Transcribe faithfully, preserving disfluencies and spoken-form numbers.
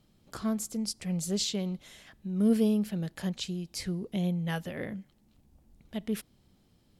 constant transition, moving from a country to another. But before